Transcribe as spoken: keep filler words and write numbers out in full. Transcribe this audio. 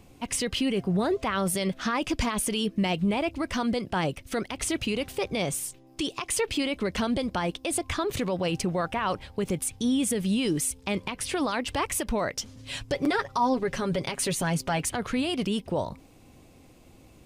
Exerputic one thousand high-capacity magnetic recumbent bike from Exerputic Fitness. The Exerputic recumbent bike is a comfortable way to work out with its ease of use and extra-large back support. But not all recumbent exercise bikes are created equal.